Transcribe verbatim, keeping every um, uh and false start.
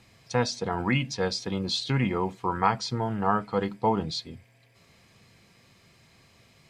Tested and retested in the studio for maximum narcotic potency.